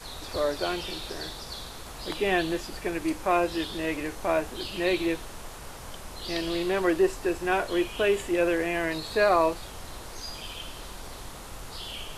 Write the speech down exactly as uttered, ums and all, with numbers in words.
as far as I'm concerned. Again, this is going to be positive, negative, positive, negative. And remember, this does not replace the other Aron cells.